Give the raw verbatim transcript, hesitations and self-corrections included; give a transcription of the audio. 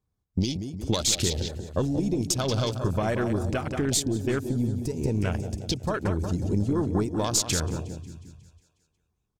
Meet PlushCare, a leading telehealth provider with doctors who are there for you day and night to partner with you in your weight loss journey.